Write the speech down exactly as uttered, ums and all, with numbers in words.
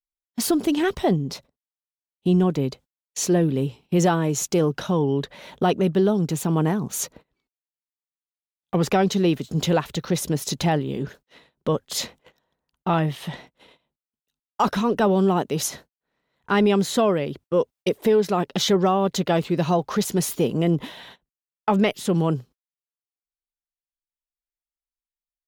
Has something happened?" He nodded, slowly, his eyes still cold, like they belonged to someone else. "I was going to leave it until after Christmas to tell you, but I've... I can't go on like this. Amy, I'm sorry, but it feels like a charade to go through the whole Christmas thing, and I've met someone."